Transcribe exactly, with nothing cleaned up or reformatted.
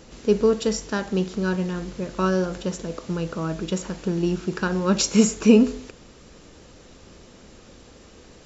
they both just start making out and we're all just like, oh my god, we just have to leave, we can't watch this thing.